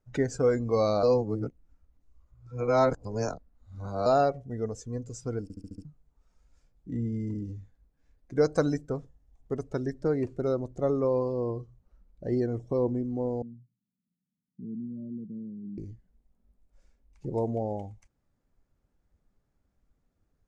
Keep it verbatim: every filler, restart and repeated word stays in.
Que eso vengo a dar, no me da, a dar mi conocimiento sobre el tema. Y creo estar listo. Espero estar listo y espero demostrarlo ahí en el juego mismo. Y que podamos